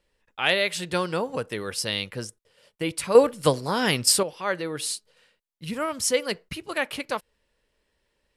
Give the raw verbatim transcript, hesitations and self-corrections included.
I actually don't know what they were saying because they towed the line so hard. They were, you know what I'm saying? Like, people got kicked off.